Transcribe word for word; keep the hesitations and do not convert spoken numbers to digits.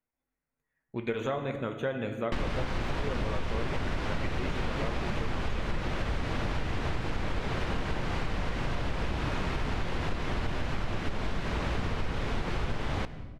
У державних навчальних закладах існує мораторій на підвищення вартості навчання.